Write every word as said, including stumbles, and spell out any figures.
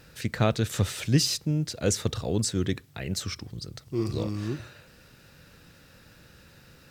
Zertifikate verpflichtend als vertrauenswürdig einzustufen sind. Mhm. So.